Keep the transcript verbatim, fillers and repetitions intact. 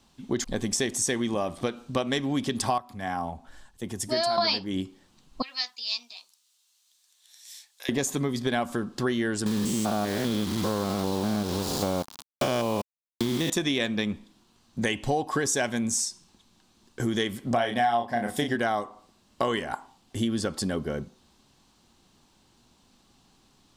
which I think it's safe to say we loved. But but maybe we can talk now. I think it's a good wait, time wait. to maybe. What about the ending? I guess the movie's been out for three years. I mean, uh, uh, to the ending, they pull Chris Evans, who they've by now kind of figured out. Oh yeah, he was up to no good.